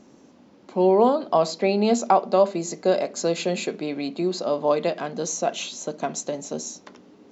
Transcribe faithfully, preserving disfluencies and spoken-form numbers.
prolonged or strenuous outdoor physical exertion should be reduced or avoided under such circumstances